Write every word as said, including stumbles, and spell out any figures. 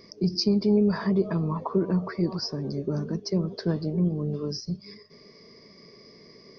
Ikindi niba hari amakuru akwiye gusangirwa hagati y'abaturage n'ubuyobozi